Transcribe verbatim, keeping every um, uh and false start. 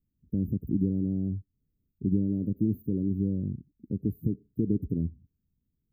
ta je fakt udělaná, udělaná takým stylem, že jako se tě dotkne.